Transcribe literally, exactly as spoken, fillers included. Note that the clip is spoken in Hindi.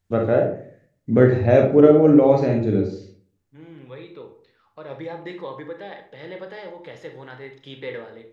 रखा है, बट है पूरा वो लॉस एंजलिस। हम्म, वही तो। और अभी आप देखो, अभी पता है, पहले पता है वो कैसे फोन आते कीपैड वाले।